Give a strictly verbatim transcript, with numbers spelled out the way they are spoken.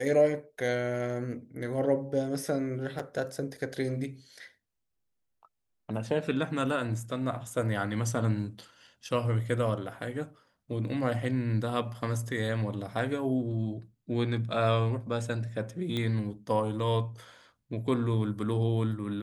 ايه رأيك آه، نجرب مثلا الرحلة بتاعت سانت كاترين دي؟ انا شايف ان احنا لا نستنى احسن، يعني مثلا شهر كده ولا حاجة، ونقوم رايحين دهب خمس ايام ولا حاجة و... ونبقى نروح بقى سانت كاترين والطايلات وكله، والبلو هول